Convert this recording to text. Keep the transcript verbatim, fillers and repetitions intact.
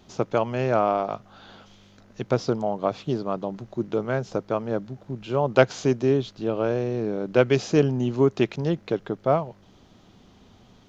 Ça permet à, et pas seulement en graphisme, hein, dans beaucoup de domaines, ça permet à beaucoup de gens d'accéder, je dirais, euh, d'abaisser le niveau technique quelque part